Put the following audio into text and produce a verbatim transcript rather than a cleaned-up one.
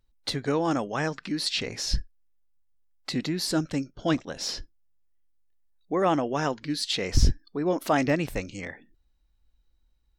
To go on a wild goose chase. To do something pointless. We're on a wild goose chase. We won't find anything here.